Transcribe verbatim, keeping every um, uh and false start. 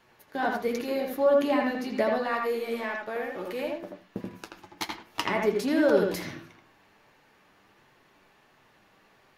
तो आप देखिए फोर की एनर्जी डबल आ गई है यहाँ पर। Okay, attitude,